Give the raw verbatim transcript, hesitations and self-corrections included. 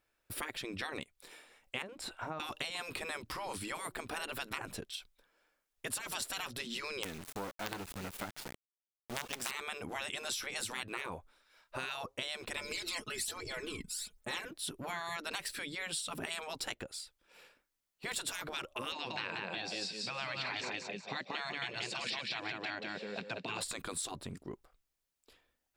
fracturing journey, and how A M can improve your competitive advantage. It's time for State of the Union for additive manufacturing. We'll examine where the industry is right now, how A M can immediately suit your needs, and where the next few years of A M will take us. Here to talk about all of that is Valerie Kaiser, partner and associate director at the Boston Consulting Group.